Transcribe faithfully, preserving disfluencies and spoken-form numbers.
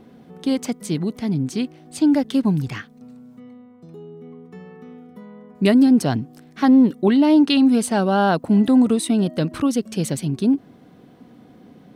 깨찾지 못하는지 생각해 봅니다. 몇 년 전 한 온라인 게임 회사와 공동으로 수행했던 프로젝트에서 생긴